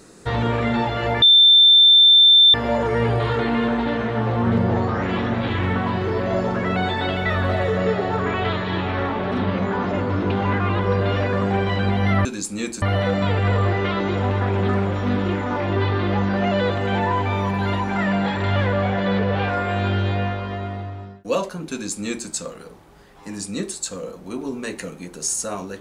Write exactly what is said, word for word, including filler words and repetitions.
Is new to Welcome to this new tutorial. In this new tutorial we will make our guitar sound like